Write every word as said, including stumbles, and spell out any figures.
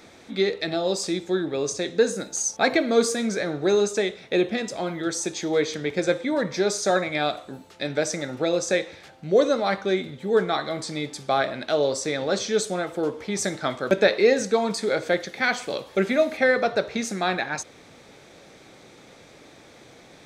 Get an L L C for your real estate business. Like in most things in real estate, it depends on your situation, because if you are just starting out investing in real estate, more than likely you are not going to need to buy an L L C unless you just want it for peace and comfort, but that is going to affect your cash flow. But if you don't care about the peace of mind aspect,